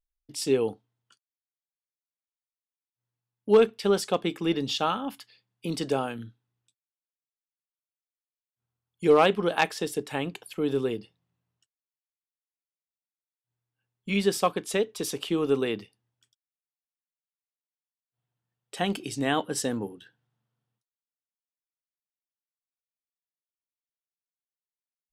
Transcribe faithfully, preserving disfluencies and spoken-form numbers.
seal. Work telescopic lid and shaft into dome. You're able to access the tank through the lid. Use a socket set to secure the lid. Tank is now assembled.